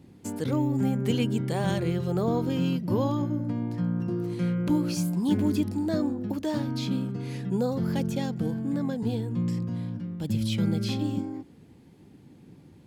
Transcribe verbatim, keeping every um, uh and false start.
Струны для гитары в Новый год. Пусть не будет нам удачи, но хотя бы на момент по девчоночи